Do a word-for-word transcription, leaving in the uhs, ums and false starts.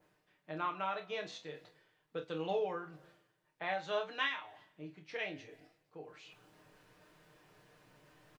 And I'm not against it. But the Lord, as of now, He could change it, of course.